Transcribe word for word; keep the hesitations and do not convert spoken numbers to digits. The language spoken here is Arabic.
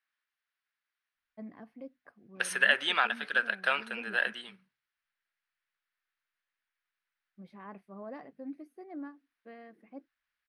بن افليك بس ده وليوناردو قديم على كانوا فكرة، ده كده اكاونتنت راجل ده مؤثر. قديم. مش عارفه، هو لا كان في السينما، في في حته